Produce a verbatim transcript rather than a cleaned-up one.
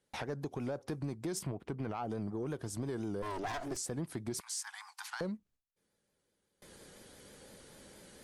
الحاجات دي كلها بتبني الجسم وبتبني العقل، لان بيقول لك يا زميلي العقل السليم في الجسم السليم، انت فاهم؟